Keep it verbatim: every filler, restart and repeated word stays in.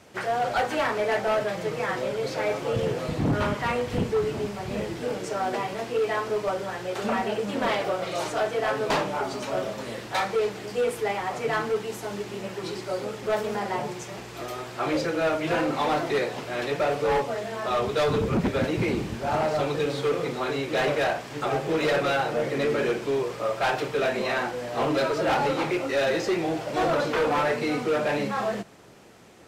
अझै हामीलाई डर रहन्छ कि हामीले सायद केही काहीँ केही जोडिदिउँ भने के हुन्छ होला होइन, केही राम्रो गरौँ, हामीहरू उहाँले यति माया गर्नुपर्छ, अझै राम्रो गर्ने कोसिस गरौँ, देशलाई अझै राम्रो गीत सङ्गीत दिने कोसिस गरौँ गर्नेमा लागिन्छ। हामीसँग मिलन अमात्य नेपालको उदाउँदो प्रतिभा निकै समुद्र स्रोतकी धनी गायिका हाम्रो कोरियामा नेपालीहरूको कार्यक्रमको लागि यहाँ आउनुभएको छ र हामीले यसै मौकासित उहाँलाई केही कुराकानी